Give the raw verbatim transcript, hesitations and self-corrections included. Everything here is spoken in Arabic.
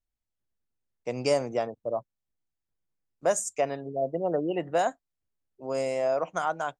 كان جامد يعني بصراحه. بس كان الدنيا ليلت بقى، ورحنا قعدنا على